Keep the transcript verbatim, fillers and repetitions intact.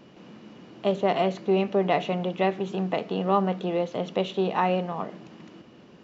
as well as quenching production the drought is impacting raw materials especially iron ore